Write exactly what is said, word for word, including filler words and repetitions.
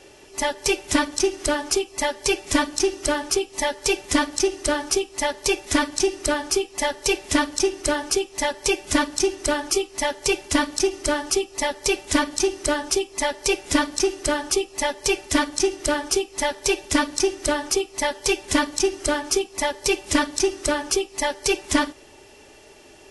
Tock tick tock tick tock tick tock tick tock tick tock tick tock tick tock tick tock tick tock tick tock tick tock tick tock tick tock tick tock tick tock tick tock tick tock tick tock tick tock tick tock tick tock tick tock tick tock tick tock tick tock tick tock tick tock tick tock tick tock tick tock tick tock tick tock tick tock tick tock tick tock tick tock tick tock tick tock tick tock tick tock tick tock.